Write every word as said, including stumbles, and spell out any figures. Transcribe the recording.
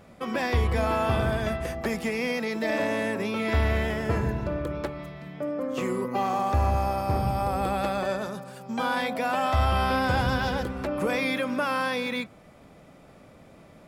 Omega, beginning and the end. You are my God, great and mighty.